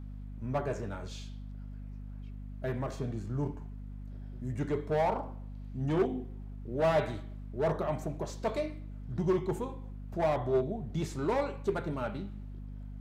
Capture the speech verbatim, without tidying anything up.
magasinage ay marchandises lourdes yu jóge port ñëw waa ji war ko am fu mu ko stocké dugal ko fa poids boobu diis lool ci bâtiment bi